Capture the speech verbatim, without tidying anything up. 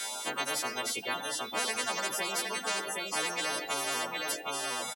അല്ലെങ്കിൽ നമ്മുടെ ഫേസ്ബുക്ക് അല്ലെങ്കിൽ